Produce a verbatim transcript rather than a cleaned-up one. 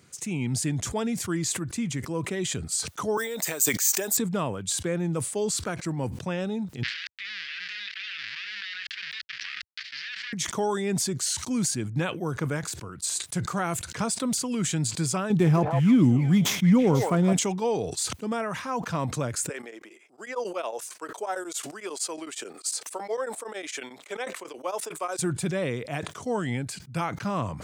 teams in twenty-three strategic locations. Corient has extensive knowledge spanning the full spectrum of planning. Leverage Corient's exclusive network of experts to craft custom solutions designed to help you reach your financial goals, no matter how complex they may be. Real wealth requires real solutions. For more information, connect with a wealth advisor today at corient dot com.